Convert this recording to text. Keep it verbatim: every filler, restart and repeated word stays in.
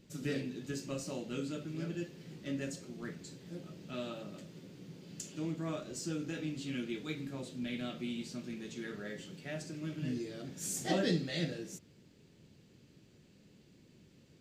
then this busts all those up in limited, and that's great. Uh, the only problem, so that means, you know, the Awaken cost may not be something that you ever actually cast in limited. Yeah, seven manas.